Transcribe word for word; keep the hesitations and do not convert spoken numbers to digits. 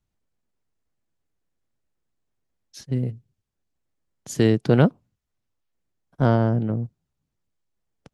Sí, sí, ¿tú no? Ah, no.